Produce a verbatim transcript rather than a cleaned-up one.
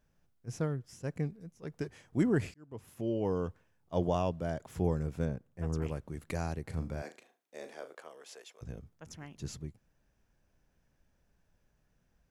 It's our second. It's like the we were here before a while back for an event, and That's we were right. like, we've got to come back and have a conversation with him. That's right. Just we.